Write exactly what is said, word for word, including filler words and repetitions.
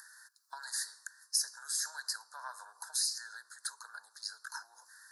En effet, cette notion était auparavant considérée plutôt comme un épisode court